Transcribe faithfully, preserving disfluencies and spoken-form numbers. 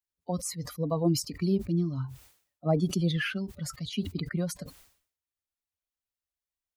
Отсвет в лобовом стекле и поняла. Водитель решил проскочить перекресток